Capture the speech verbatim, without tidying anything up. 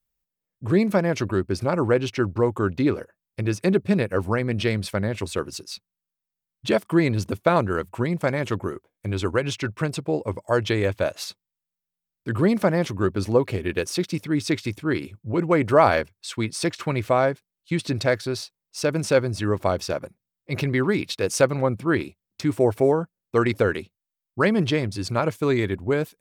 Green Financial Group is not a registered broker-dealer and is independent of Raymond James Financial Services. Jeff Green is the founder of Green Financial Group and is a registered principal of R J F S. The Green Financial Group is located at sixty-three sixty-three Woodway Drive, Suite six twenty-five, Houston, Texas seven seven zero five seven, and can be reached at seven one three, two four four, three zero three zero. Raymond James is not affiliated with